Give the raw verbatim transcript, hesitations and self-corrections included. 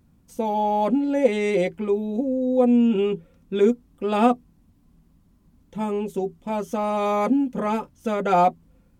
สอนเลขล้วนลึกลับทั้งสุภาษานพระสดับ